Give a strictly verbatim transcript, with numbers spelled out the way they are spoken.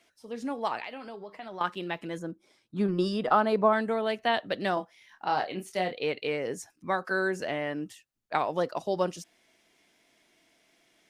So there's no lock. I don't know what kind of locking mechanism you need on a barn door like that, but no, uh, instead it is markers and uh, like a whole bunch of